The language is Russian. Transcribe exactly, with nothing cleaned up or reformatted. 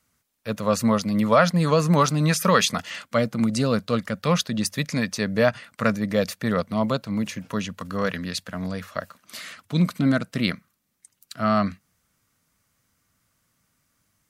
Это, возможно, не важно и, возможно, не срочно. Поэтому делай только то, что действительно тебя продвигает вперед. Но об этом мы чуть позже поговорим. Есть прям лайфхак. Пункт номер три.